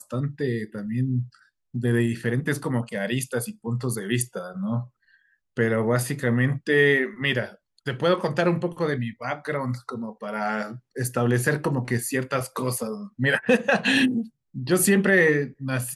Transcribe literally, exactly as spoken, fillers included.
bastante también de, de diferentes como que aristas y puntos de vista, ¿no? Pero básicamente, mira, te puedo contar un poco de mi background como para establecer como que ciertas cosas. Mira, yo siempre nací